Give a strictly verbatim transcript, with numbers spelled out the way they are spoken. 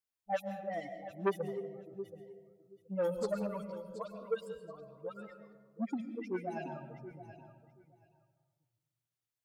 every day, every day, every day. You know, so what's the business model? You can figure that out.